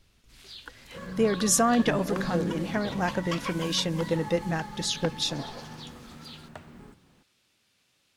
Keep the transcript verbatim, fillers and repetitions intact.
They are designed to overcome the inherent lack of information within a bitmap description.